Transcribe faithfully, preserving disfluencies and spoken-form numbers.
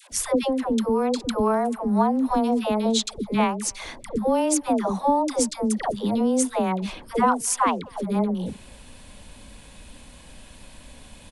Slipping from door to door, from one point of vantage to the next, the boys made the whole distance of the enemy's land without sight of an enemy.